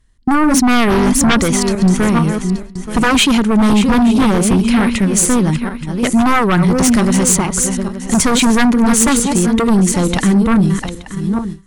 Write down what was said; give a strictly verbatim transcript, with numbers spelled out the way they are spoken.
Nor was Mary less modest and brave, for though she had remained many years in the character of a sailor, yet no one had discovered her sex until she was under the necessity of doing so to Anne Bonny.